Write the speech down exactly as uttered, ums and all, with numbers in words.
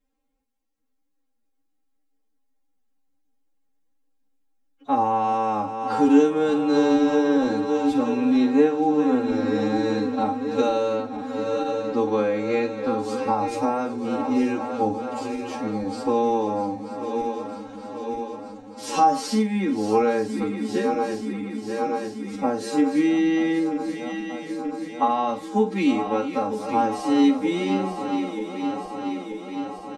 아, 그러면은 정리해보면은 아까 너가 얘기했던 사 삼이일 곱 중에서 사십이 뭐라 했었지? 사십이 아 소비 맞다. 사십이